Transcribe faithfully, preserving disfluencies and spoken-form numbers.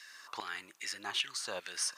Helpline is a national service